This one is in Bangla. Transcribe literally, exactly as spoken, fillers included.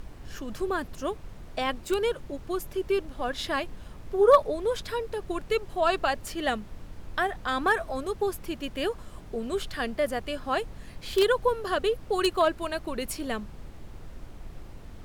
শুধুমাত্র একজনের উপস্থিতির ভরসায় পুরো অনুষ্ঠানটা করতে ভয় পাচ্ছিলাম, আর আমার অনুপস্থিতিতেও অনুষ্ঠানটা যাতে হয় সেরকমভাবেই পরিকল্পনা করেছিলাম।